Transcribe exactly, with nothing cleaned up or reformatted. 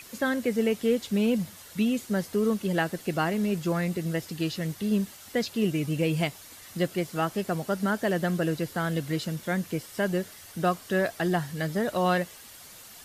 पाकिस्तान के जिले केच में बीस मजदूरों की हलाकत के बारे में जॉइंट इन्वेस्टिगेशन टीम तश्कील दे दी गई है, जबकि इस वाक़े का मुकदमा कल अदम बलूचिस्तान लिबरेशन फ्रंट के सदर डॉक्टर अल्लाह नजर और